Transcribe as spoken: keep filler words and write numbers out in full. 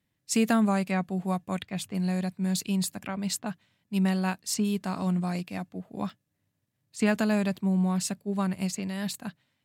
Siitä on vaikea puhua podcastin löydät myös Instagramista nimellä Siitä on vaikea puhua. Sieltä löydät muun muassa kuvan esineestä,